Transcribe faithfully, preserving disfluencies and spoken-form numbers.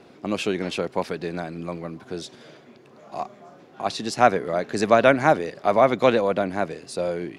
I'm not sure you're going to show a profit doing that in the long run, because I, I should just have it, right? Because if I don't have it, I've either got it or I don't have it. So